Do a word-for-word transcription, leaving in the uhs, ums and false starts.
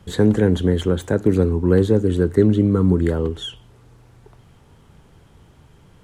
S'han transmès l'estatus de noblesa des de temps immemorials.